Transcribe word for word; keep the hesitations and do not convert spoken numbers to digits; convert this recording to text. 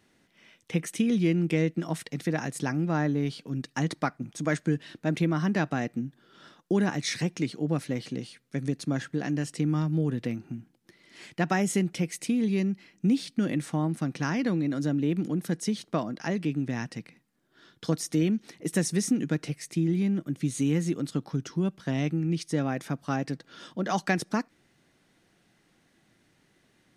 Textilien gelten oft entweder als langweilig und altbacken, zum Beispiel beim Thema Handarbeiten, oder als schrecklich oberflächlich, wenn wir zum Beispiel an das Thema Mode denken. Dabei sind Textilien nicht nur in Form von Kleidung in unserem Leben unverzichtbar und allgegenwärtig. Trotzdem ist das Wissen über Textilien und wie sehr sie unsere Kultur prägen nicht sehr weit verbreitet und auch ganz praktisch.